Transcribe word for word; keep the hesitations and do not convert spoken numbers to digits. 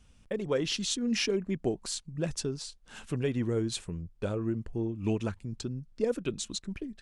Anyway, she soon showed me books, letters, from Lady Rose, from Dalrymple, Lord Lackington. The evidence was complete.